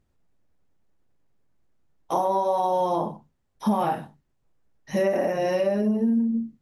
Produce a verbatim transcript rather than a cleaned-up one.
ああ、はい。へえ。